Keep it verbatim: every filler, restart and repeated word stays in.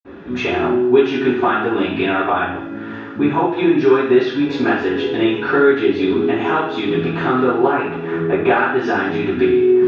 channel, which you can find the link in our bio. We hope you enjoyed this week's message and encourages you and helps you to become the light that God designed you to be.